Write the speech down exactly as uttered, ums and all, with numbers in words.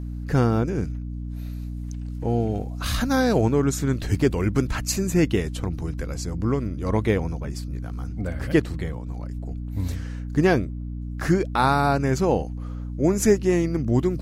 북한은 어, 하나의 언어를 쓰는 되게 넓은 닫힌 세계처럼 보일 때가 있어요. 물론 여러 개의 언어가 있습니다만 네. 크게 두 개의 언어가 있고 음. 그냥 그 안에서 온 세계에 있는 모든